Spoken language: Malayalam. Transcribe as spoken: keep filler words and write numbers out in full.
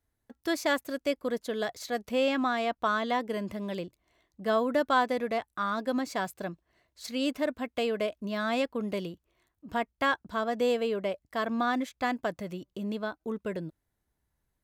തത്വശാസ്ത്രത്തെക്കുറിച്ചുള്ള ശ്രദ്ധേയമായ പാല ഗ്രന്ഥങ്ങളിൽ ഗൗഡപാദരുടെ ആഗമശാസ്ത്രം, ശ്രീധർ ഭട്ടയുടെ ന്യായകുണ്ഡലി, ഭട്ട ഭവദേവയുടെ കർമാനുഷ്ഠാൻ പദ്ധതി എന്നിവ ഉൾപ്പെടുന്നു.